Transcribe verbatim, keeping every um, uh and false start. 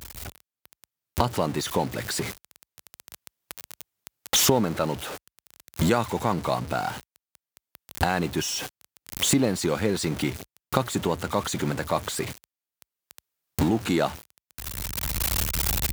Atlantis-kompleksi. Suomentanut Jaakko Kankaanpää. Äänitys Silensio Helsinki kaksituhattakaksikymmentäkaksi. Lukija